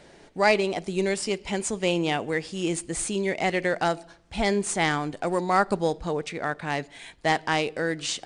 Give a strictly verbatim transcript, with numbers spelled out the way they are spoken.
writing at the University of Pennsylvania, where he is the senior editor of Pen Sound, a remarkable poetry archive that I urge